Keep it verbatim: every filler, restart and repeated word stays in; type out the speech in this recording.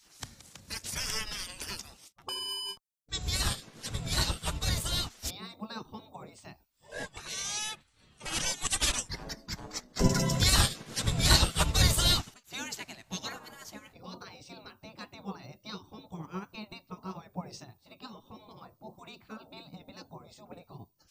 এয়াই বোলে ফোন কৰিছে চিঞৰিছে কেলে পগলা মানে চিঞৰি ইহঁত আহিছিল মাটি কাটিবলৈ এতিয়া অসম পঢ়াৰ কেন্দ্ৰিত লগা হৈ পৰিছে এনেকে অসম নহয় পুখুৰী খাল বিল এইবিলাক কৰিছো বুলি কওঁ